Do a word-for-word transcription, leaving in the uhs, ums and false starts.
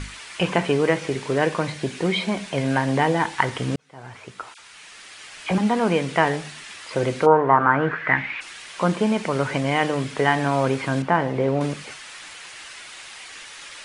Esta figura circular constituye el mandala alquimista básico. El mandala oriental, sobre todo el lamaísta, contiene por lo general un plano horizontal de un